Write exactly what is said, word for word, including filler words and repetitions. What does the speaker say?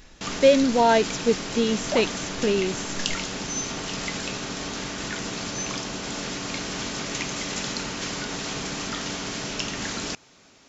Bin white with D six, please.